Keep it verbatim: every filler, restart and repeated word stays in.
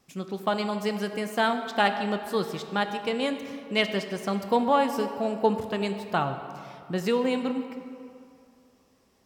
no telefone e não dizemos atenção, está aqui uma pessoa sistematicamente nesta estação de comboios com um comportamento tal. Mas eu lembro-me que